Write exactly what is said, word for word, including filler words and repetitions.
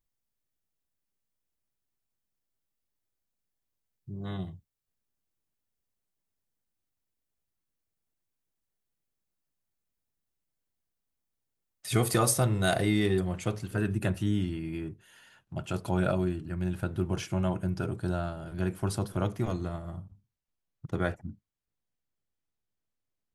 مم. شفتي اصلا اي ماتشات اللي فاتت دي؟ كان في ماتشات قويه قوي اليومين اللي فاتوا دول، برشلونه والانتر وكده. جالك فرصه اتفرجتي ولا ما تابعتي؟